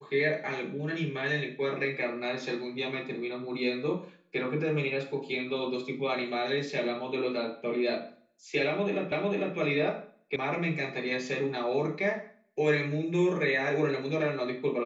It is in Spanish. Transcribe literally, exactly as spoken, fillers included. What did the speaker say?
escoger algún animal en el cual reencarnar si algún día me termino muriendo, creo que terminaría escogiendo dos tipos de animales si hablamos de los de la actualidad. Si hablamos de la, hablamos de la actualidad, quemar me encantaría ser una orca o en el mundo real, bueno, en el mundo real no, disculpa,